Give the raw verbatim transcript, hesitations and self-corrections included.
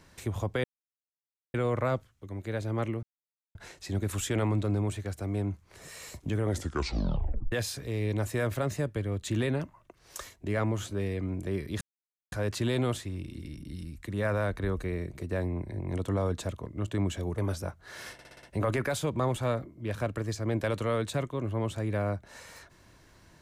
hip hopero, rap, o como quieras llamarlo, sino que fusiona un montón de músicas también. Yo creo que en este caso ella es eh, nacida en Francia, pero chilena, digamos, de, de hija de chilenos y, y criada, creo que, que ya en, en el otro lado del charco. No estoy muy seguro, ¿qué más da? En cualquier caso, vamos a viajar precisamente al otro lado del charco, nos vamos a ir a